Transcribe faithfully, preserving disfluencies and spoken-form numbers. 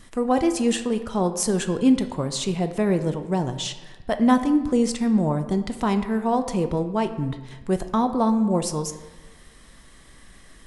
For what is usually called social intercourse she had very little relish, but nothing pleased her more than to find her hall table whitened with oblong morsels